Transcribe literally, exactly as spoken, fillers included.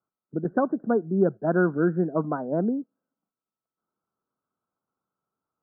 But the Celtics might be a better version of Miami.